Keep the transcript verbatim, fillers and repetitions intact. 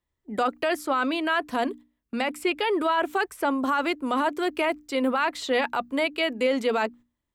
Doctor Swaminathan Mexican ड्वार्फक सम्भावित महत्वकेँ चिन्हबाक श्रेय अपनेकेँ देल जेबाक।